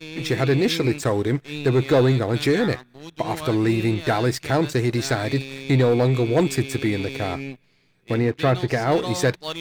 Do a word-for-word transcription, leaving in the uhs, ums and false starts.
She had initially told him they were going on a journey, but after leaving Dallas County he decided he no longer wanted to be in the car. When he had tried to get out, he said,